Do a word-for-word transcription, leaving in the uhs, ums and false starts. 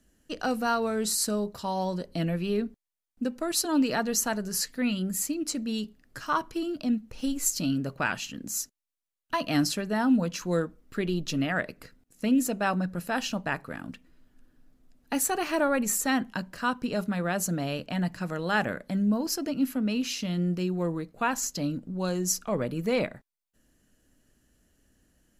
of our so-called interview, the person on the other side of the screen seemed to be copying and pasting the questions. I answered them, which were pretty generic, things about my professional background. I said I had already sent a copy of my resume and a cover letter, and most of the information they were requesting was already there.